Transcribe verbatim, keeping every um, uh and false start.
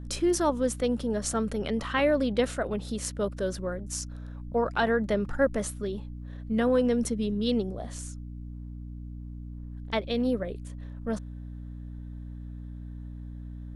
Tuzov was thinking of something entirely different when he spoke those words, or uttered them purposely, knowing them to be meaningless. At any rate,